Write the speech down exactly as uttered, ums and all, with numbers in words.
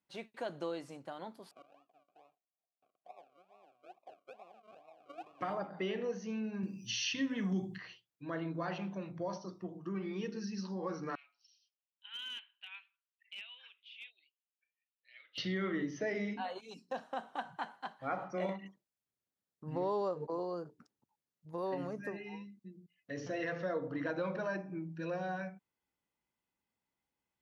Dica dois, então. Não tô... Fala apenas em Shiriwook, uma linguagem composta por grunhidos e rosnados. Ah, tá. É o Chewie. É o Chewie, isso aí. Aí. Matou. É. Boa, boa. Boa, é muito bom. É isso aí, Rafael. Obrigadão pela... pela...